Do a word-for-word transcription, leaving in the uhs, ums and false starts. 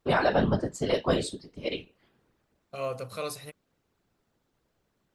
على بال ما تتسلق كويس وتتهري. اه طب خلاص احنا